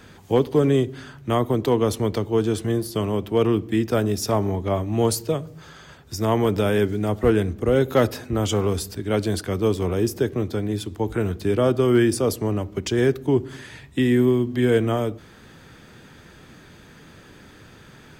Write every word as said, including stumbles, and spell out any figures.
otkloni. Nakon toga smo također s ministrom otvorili pitanje samoga mosta. Znamo da je napravljen projekat, nažalost građevinska dozvola isteknuta, nisu pokrenuti radovi i sad smo na početku i bio je na